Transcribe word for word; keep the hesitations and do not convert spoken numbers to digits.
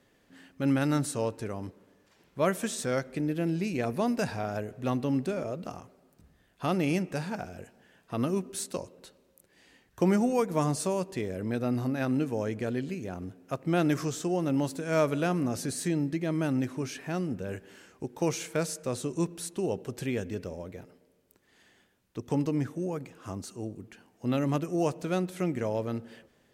Men männen sa till dem: varför söker ni den levande här bland de döda? Han är inte här, han har uppstått. Kom ihåg vad han sa till er medan han ännu var i Galileen, att människosonen måste överlämnas i syndiga människors händer och korsfästas och uppstå på tredje dagen. Då kom de ihåg hans ord, och när de hade återvänt från graven